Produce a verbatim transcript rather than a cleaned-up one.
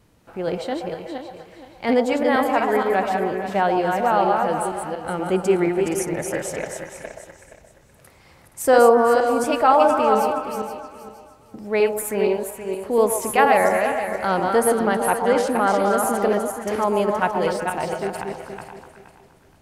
population. And the juveniles have a reproduction value as well because um, they do reproduce in their first year. So if you take all of these rates and pools together, um, this is my population model, and this is going to tell me the population size through time.